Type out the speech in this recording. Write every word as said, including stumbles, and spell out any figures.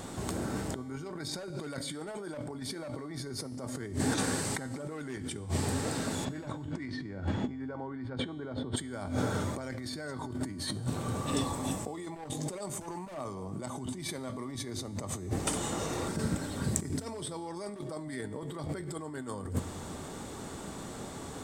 donde yo resalto el accionar de la policía de la provincia de Santa Fe, que aclaró el hecho, de la justicia y de la movilización de la sociedad para que se haga justicia. Hoy hemos transformado la justicia en la provincia de Santa Fe. Estamos abordando también otro aspecto no menor,